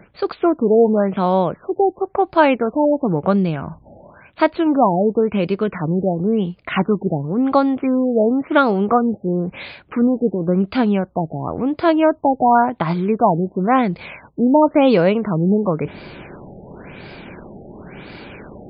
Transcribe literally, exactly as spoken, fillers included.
숙소 들어오면서 수제 초코파이도 사와서 먹었네요. 사춘기 아이들 데리고 다니려니 가족이랑 온 건지 왼수랑 온 건지 분위기도 냉탕이었다가 온탕이었다가 난리가 아니지만 이 맛에 여행 다니는 거겠죠.